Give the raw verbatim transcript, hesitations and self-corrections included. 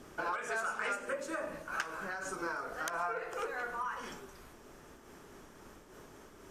What is this, science fiction? I'll pass them out. Uh,